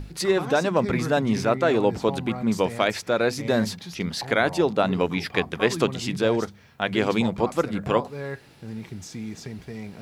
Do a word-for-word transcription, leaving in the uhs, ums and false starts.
Policie v daňovom priznaní zatajil obchod s bytmi vo Five Star Residence, čím skrátil daň vo výške dvestotisíc eur. Ak jeho vinu potvrdí prok...